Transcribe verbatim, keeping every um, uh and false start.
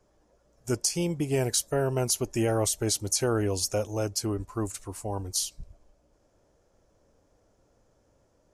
The team began experiments with the aerospace materials that led to improved performance.